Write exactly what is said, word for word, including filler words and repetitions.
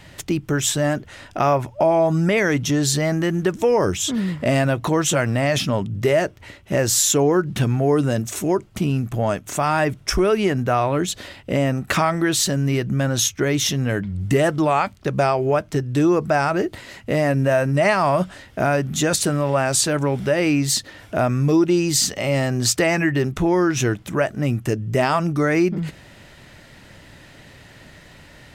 fifty percent of all marriages end in divorce. Mm. And, of course, our national debt has soared to more than fourteen point five trillion dollars, and Congress and the administration are deadlocked about what to do about it. And uh, now, uh, just in the last several days, uh, Moody's and Standard and Poor's are threatening to downgrade mm.